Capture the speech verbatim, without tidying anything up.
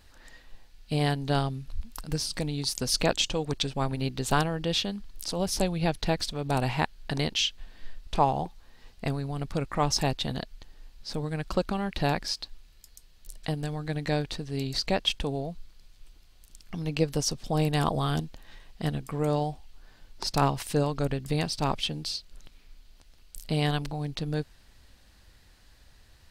And um, this is going to use the sketch tool, which is why we need Designer Edition. So let's say we have text of about a ha an inch tall, and we want to put a crosshatch in it. So we're going to click on our text, and then we're going to go to the sketch tool. I'm going to give this a plain outline and a grill style fill. Go to Advanced Options, and I'm going to move